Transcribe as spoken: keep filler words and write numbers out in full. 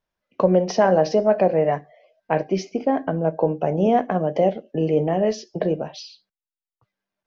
Començà la seva carrera artística amb la companyia amateur Linares Rivas.